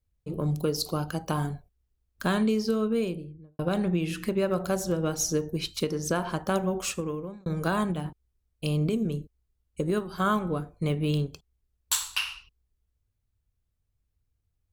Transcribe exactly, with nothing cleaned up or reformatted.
omu kwezi kwa kataano kandi izooba eri nibaba nibijuka ebi abakazi babaasize kuhikiriza hatariho kushorora omu nganda, endimi, eby'obuhangwa n'ebindi.